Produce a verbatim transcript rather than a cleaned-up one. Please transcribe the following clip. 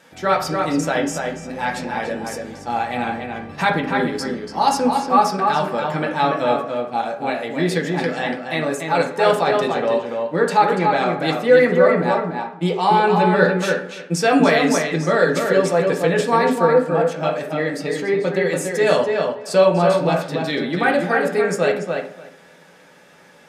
drop some drop insights, insights and action items, items uh, and, I'm, and I'm happy to bring you some awesome, awesome, awesome alpha, alpha coming out of uh, uh, a research analyst, analyst out of Delphi Digital. Digital. We're talking, We're talking about, about the Ethereum, Ethereum roadmap beyond, beyond the merge. The merge. In some ways, In some ways the merge feels, feels like the finish line for much of Ethereum's history, but there is still so much left to do. You might have heard of things like